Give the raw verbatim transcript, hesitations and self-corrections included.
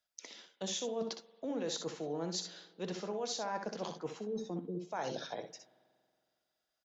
In soad ûnlustgefoelens wurde feroarsake troch it gefoel fan ûnfeilichheid.